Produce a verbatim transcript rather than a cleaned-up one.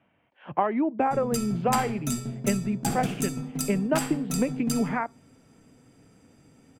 Are you battling anxiety and depression and nothing's making you happy?